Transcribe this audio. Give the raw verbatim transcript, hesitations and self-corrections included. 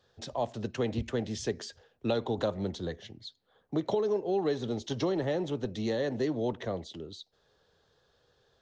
after the twenty twenty-six local government elections. We're calling on all residents to join hands with the D A and their ward councillors